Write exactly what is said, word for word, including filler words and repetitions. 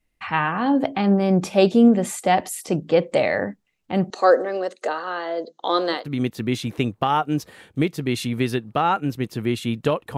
have, and then taking the steps to get there and partnering with God on that. To be Mitsubishi, think Barton's Mitsubishi. Visit bartons mitsubishi dot com.